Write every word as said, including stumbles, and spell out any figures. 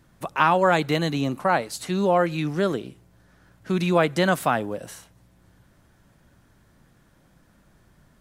our identity in Christ. Who are you really? Who do you identify with?